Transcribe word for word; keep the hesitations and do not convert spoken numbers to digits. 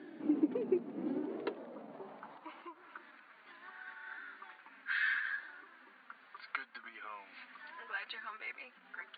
It's good to be home. I'm glad you're home, baby.